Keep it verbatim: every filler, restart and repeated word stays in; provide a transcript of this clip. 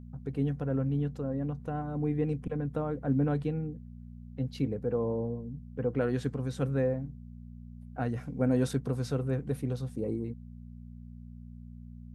más pequeños para los niños todavía no está muy bien implementado, al, al menos aquí en, en Chile, pero, pero claro, yo soy profesor de... Ah, ya. Bueno, yo soy profesor de, de filosofía y